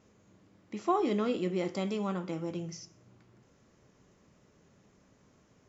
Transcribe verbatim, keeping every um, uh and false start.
before you know it you'll be attending one of their weddings